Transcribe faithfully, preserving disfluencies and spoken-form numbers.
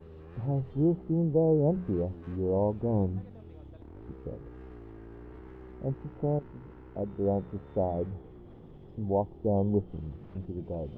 The house will seem very empty after you're all gone, she said. And she sat at Durrance's side and walked down with him into the garden.